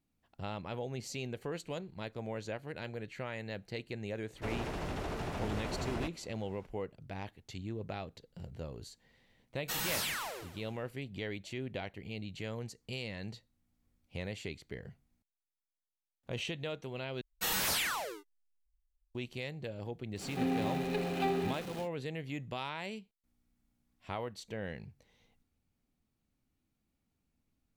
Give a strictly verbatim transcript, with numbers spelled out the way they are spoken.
Um, I've only seen the first one, Michael Moore's effort. I'm going to try and uh, take in the other three over the next two weeks, and we'll report back to you about uh, those. Thanks again to Gail Murphy, Gary Chu, Doctor Andy Jones, and Hannah Shakespeare. I should note that when I was weekend uh, hoping to see the film, Michael Moore was interviewed by Howard Stern.